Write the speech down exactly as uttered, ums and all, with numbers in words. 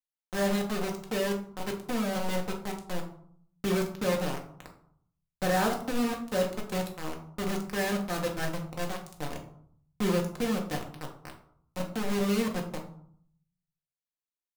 Ready for the spirit of the king and intercession, he was killed out. But Absalom fled to Gilgal to his grandfather by his mother's side. He was king of that place, and he remained with him.